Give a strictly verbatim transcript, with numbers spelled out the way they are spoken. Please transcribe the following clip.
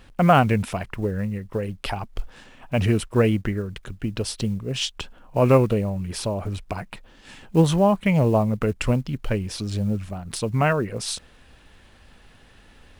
a man in fact wearing a grey cap, and whose grey beard could be distinguished, although they only saw his back, was walking along about twenty paces in advance of Marius.